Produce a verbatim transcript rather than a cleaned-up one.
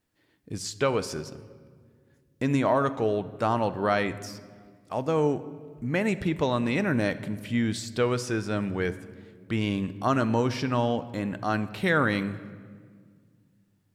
is Stoicism. In the article, Donald writes, although many people on the internet confuse Stoicism with being unemotional and uncaring,